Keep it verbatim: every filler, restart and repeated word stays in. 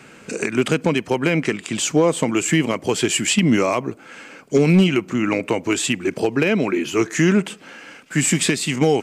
Le traitement des problèmes, quels qu'ils soient, semble suivre un processus immuable. On nie le plus longtemps possible les problèmes, on les occulte, puis successivement,